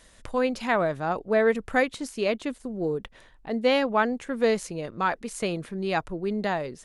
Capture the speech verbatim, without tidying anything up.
point, however, where it approaches the edge of the wood, and there one traversing it might be seen from the upper windows.